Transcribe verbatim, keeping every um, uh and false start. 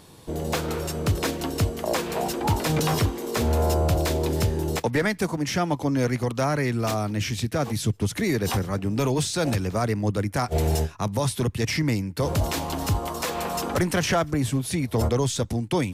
Ovviamente cominciamo con ricordare la necessità di sottoscrivere per Radio Onda Rossa nelle varie modalità a vostro piacimento, rintracciabili sul sito ondarossa punto in